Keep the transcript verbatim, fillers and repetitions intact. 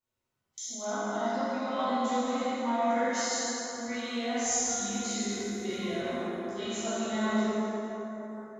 Well, I hope you all enjoyed my first three D S YouTube video. Please let me know if